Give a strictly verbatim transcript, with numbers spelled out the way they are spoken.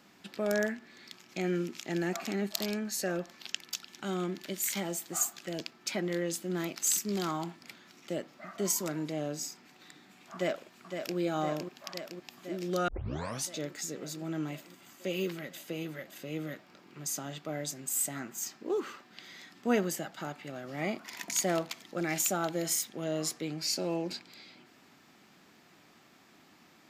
bar and and that kind of thing. So um, it has this the tender as the night smell that this one does. That that we all that, that love last year because it was one of my favorite favorite favorite massage bars and scents. Woo! Boy, was that popular, right? So when I saw this was being sold